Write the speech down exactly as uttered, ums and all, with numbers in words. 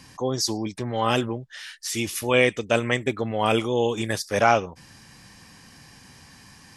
en su último álbum, sí fue totalmente como algo inesperado.